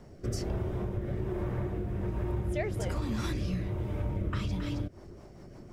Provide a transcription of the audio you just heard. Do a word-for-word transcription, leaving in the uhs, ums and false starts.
Seriously. What's going on here?